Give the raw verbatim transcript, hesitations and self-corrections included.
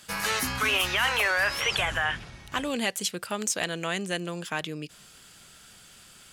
Bringing Young Europe together. Hallo und herzlich willkommen zu einer neuen Sendung Radio Mikro.